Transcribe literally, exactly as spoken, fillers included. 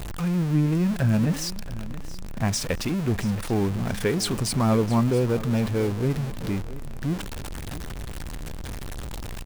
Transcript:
"Are you really in earnest?" asked Etty, looking full in my face with a smile of wonder that made her radiantly beautiful.